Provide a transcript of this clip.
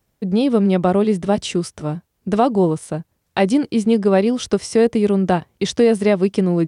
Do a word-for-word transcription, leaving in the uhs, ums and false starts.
Дней во мне боролись два чувства, два голоса. Один из них говорил, что все это ерунда и что я зря выкинула